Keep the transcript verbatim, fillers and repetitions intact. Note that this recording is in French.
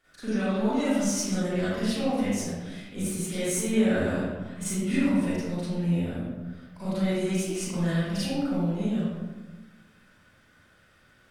Ce que je leur demandais, enfin, c'est ce qui donnait l'impression, en fait. Et c'est ce qui est assez, heu, assez dur, en fait, quand on est, heu, quand on est dyslexique, c'est qu'on a l'impression qu'on est, heu